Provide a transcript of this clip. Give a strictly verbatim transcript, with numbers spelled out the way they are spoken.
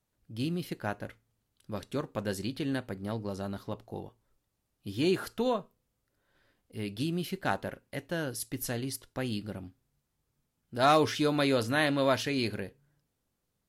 Геймификатор. Вахтер подозрительно поднял глаза на Хлопкова. Ей кто? Э, геймификатор. Это специалист по играм. Да уж, ё-моё, знаем мы ваши игры.